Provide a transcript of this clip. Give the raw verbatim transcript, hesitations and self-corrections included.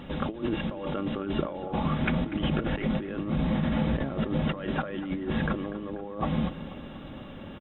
großes baut, dann soll es auch wirklich perfekt werden. Ja, so ein zweiteiliges Kanonenrohr.